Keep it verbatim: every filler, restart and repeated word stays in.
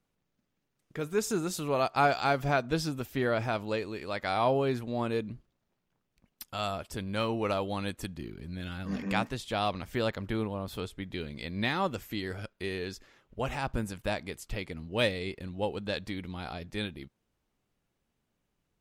because this is this is what I, I I've had. This is the fear I have lately. Like I always wanted uh, to know what I wanted to do, and then I like mm-hmm. got this job, and I feel like I'm doing what I'm supposed to be doing. And now the fear is, what happens if that gets taken away, and what would that do to my identity?